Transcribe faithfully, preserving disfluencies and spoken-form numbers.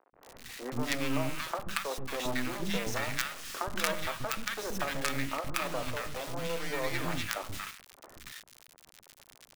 自分の核としての人生が神を形作るためにあるのだと思えるようになった。